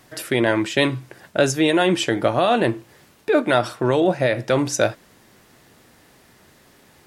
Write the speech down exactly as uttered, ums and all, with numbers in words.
faoin am sin, as bhí an aimsir go hálainn, beag nach róthaithe domsa.